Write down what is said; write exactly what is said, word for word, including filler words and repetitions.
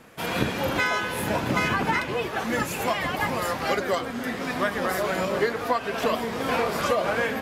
What it got? In the fucking truck. Truck.